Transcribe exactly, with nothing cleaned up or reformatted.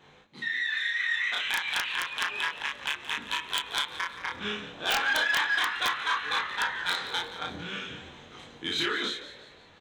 You serious?